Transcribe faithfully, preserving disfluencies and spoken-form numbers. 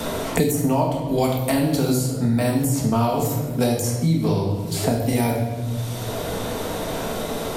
"It's not what enters men's mouth that's evil," said the other.